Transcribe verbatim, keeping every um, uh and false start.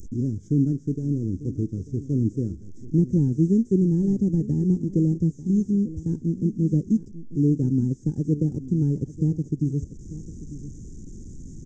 Ja, schönen Dank für die Einladung, Frau Peters. Wir freuen uns sehr. Na klar, Sie sind Seminarleiter bei Daimler und gelernter Fliesen-, Platten- und Mosaiklegermeister, also der optimale Experte für dieses